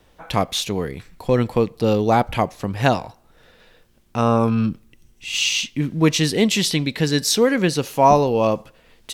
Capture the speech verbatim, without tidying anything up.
laptop story, quote unquote, the laptop from hell, um, she, which is interesting because it sort of is a follow-up